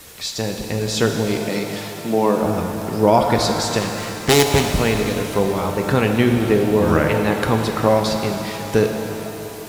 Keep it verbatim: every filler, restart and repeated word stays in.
extent, and certainly a more uh, raucous extent. They had been playing together for a while. They kind of knew who they were, right. And that comes across in the